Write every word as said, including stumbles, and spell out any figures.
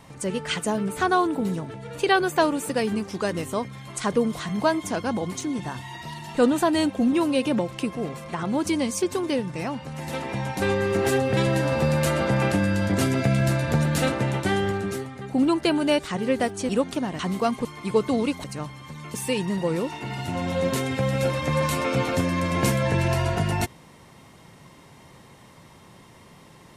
갑자기 가장 사나운 공룡 티라노사우루스가 있는 구간에서 자동 관광차가 멈춥니다. 변호사는 공룡에게 먹히고 나머지는 실종되는데요. 공룡 때문에 다리를 다친 이렇게 말한 관광포, 이것도 우리 거죠. 코스에 있는 거요.